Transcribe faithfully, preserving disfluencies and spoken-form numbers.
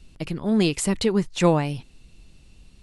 I can only accept it with joy.